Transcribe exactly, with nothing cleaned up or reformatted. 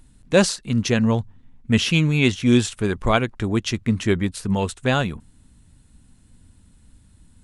Thus, in general, machinery is used for the product to which it contributes the most value.